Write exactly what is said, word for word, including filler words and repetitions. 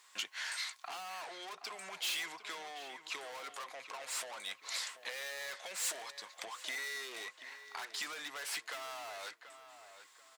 Ah, o outro motivo que eu, que eu olho para comprar um fone é conforto, porque aquilo ali vai ficar